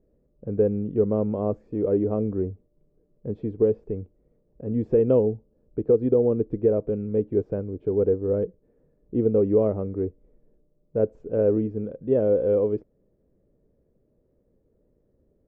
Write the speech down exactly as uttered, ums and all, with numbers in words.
and then your mom asks you, are you hungry? And she's resting, and you say no, because you don't want it to get up and make you a sandwich or whatever, right? Even though you are hungry. That's a reason, yeah, uh, obviously.